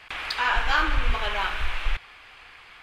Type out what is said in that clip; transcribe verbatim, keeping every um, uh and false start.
Aagam ng mga